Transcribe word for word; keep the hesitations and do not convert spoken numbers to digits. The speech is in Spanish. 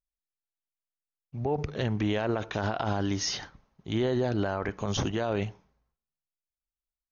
Bob envía la caja a Alicia, y ella la abre con su llave.